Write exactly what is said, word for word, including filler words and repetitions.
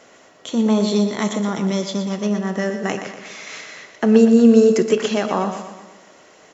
Can you imagine? I cannot imagine having another like a mini me to take care of.